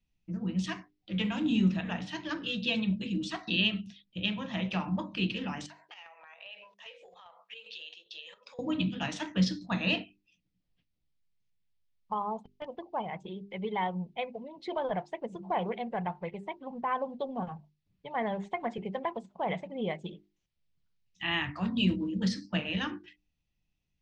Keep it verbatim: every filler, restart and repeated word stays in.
những cái quyển sách. Ở trên đó nhiều thể loại sách lắm, y chang như một cái hiệu sách vậy em. Thì em có thể chọn bất kỳ cái loại sách nào mà em thấy phù hợp. Riêng chị thì chị hứng thú với những cái loại sách về sức khỏe. Ờ, sách về sức khỏe hả chị? Tại vì là em cũng chưa bao giờ đọc sách về sức khỏe luôn, em toàn đọc về cái sách lung ta lung tung mà. Nhưng mà là sách mà chị thấy tâm đắc về sức khỏe là sách gì hả chị? À, có nhiều quyển về sức khỏe lắm.